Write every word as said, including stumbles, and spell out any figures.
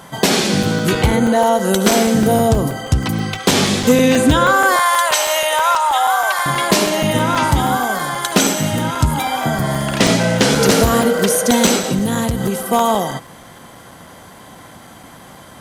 The end of the rainbow is nowhere at all. Divided we stand, united we fall.